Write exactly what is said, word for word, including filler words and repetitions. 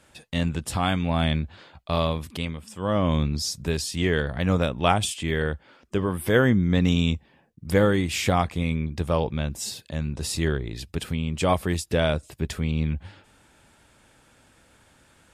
in the timeline of Game of Thrones this year. I know that last year there were very many very shocking developments in the series, between Joffrey's death, between